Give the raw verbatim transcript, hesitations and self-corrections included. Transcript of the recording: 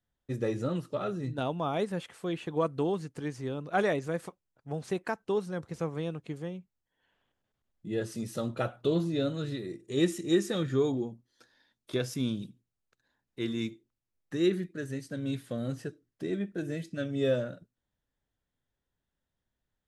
dez anos quase? Não mais, acho que foi, chegou a doze, treze anos. Aliás, vai, fa- vão ser quatorze, né? Porque só vem ano que vem. E assim, são quatorze anos de. Esse, esse é um jogo que, assim, ele teve presente na minha infância, teve presente na minha